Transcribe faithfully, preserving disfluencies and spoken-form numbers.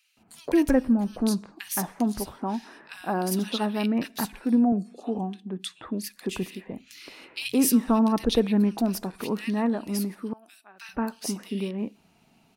complètement compte à cent pour cent euh, ne sera jamais absolument au courant de tout ce que tu fais. Et il ne s'en rendra peut-être jamais compte parce qu'au final, on n'est souvent pas considéré